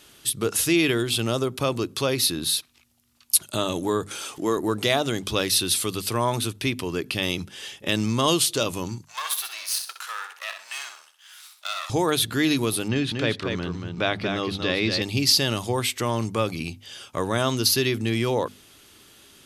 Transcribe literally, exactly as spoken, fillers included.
But theaters and other public places uh, were, were were gathering places for the throngs of people that came, and most of them, most of these occurred at noon. Uh, Horace Greeley was a newspaperman, newspaperman back, back in those, in those days, days, and he sent a horse-drawn buggy around the city of New York